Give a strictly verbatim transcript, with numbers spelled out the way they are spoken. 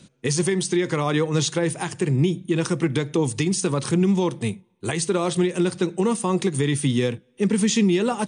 S F M Streekradio onderskryf egter nie enige produkte of dienste wat genoem word nie. Luisteraars moet die inligting onafhanklik verifieer en professionele